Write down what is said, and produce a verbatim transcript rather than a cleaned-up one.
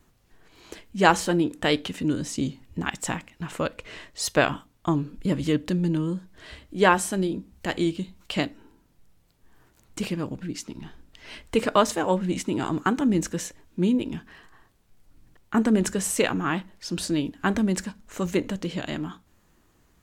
Jeg er sådan en, der ikke kan finde ud af at sige nej tak, når folk spørger, om jeg vil hjælpe dem med noget. Jeg er sådan en, der ikke kan. Det kan være overbevisninger. Det kan også være overbevisninger om andre menneskers meninger. Andre mennesker ser mig som sådan en. Andre mennesker forventer det her af mig.